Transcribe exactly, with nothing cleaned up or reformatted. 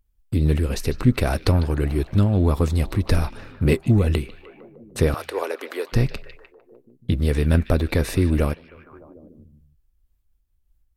Il ne lui restait plus qu'à attendre le lieutenant ou à revenir plus tard. Mais où aller? Faire un tour à la bibliothèque? Il n'y avait même pas de café où il aurait...